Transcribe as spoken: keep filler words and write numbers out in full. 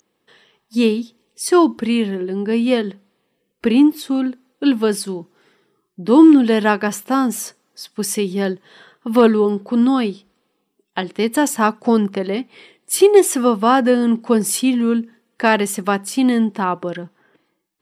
Ei se opriră lângă el. Prințul îl văzu. Domnule Ragastans, spuse el, vă luăm cu noi. Alteța sa, contele, ține să vă vadă în consiliul care se va ține în tabără.